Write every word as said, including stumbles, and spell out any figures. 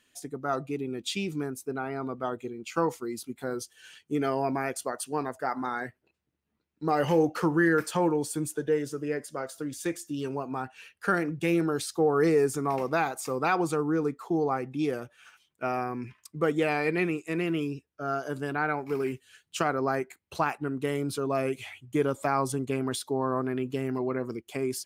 about getting achievements than I am about getting trophies, because, you know, on my Xbox One, I've got my my whole career total since the days of the Xbox three sixty and what my current gamer score is and all of that. So that was a really cool idea. Um, but yeah, in any, in any, uh, event, I don't really try to like platinum games or like get a thousand gamer score on any game or whatever the case.